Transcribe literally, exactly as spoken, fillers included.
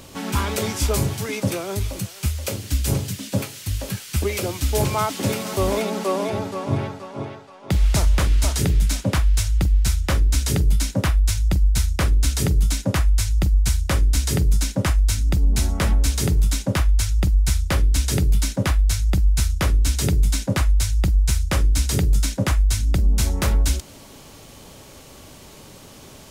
I need some freedom, freedom for my people.